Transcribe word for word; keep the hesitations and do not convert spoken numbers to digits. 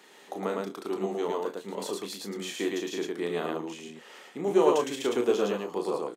dokumenty, które mówią o takim osobistym świecie cierpienia ludzi. I mówią oczywiście o wydarzeniach obozowych.